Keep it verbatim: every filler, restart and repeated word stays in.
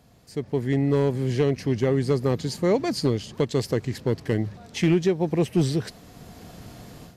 Powinno wziąć udział i zaznaczyć swoją obecność podczas takich spotkań. Ci ludzie po prostu z...